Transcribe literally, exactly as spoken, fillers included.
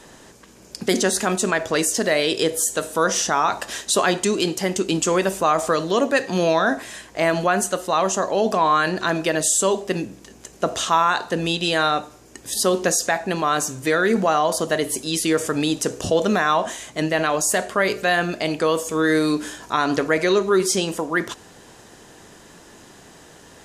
They just come to my place today. It's the first shock, so I do intend to enjoy the flower for a little bit more. And once the flowers are all gone, I'm gonna soak the, the pot, the media, soak the sphagnum moss very well so that it's easier for me to pull them out. And then I will separate them and go through um, the regular routine for repotting.